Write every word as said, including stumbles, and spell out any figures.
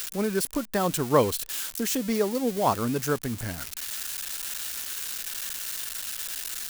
When it is put down to roast, there should be a little water in the dripping pan.